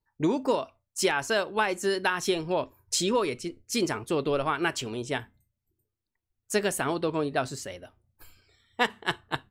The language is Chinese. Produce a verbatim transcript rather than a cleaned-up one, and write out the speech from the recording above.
如果假设外资拉现货，期货也进进场做多的话，那请问一下，这个散户多空力道是谁的？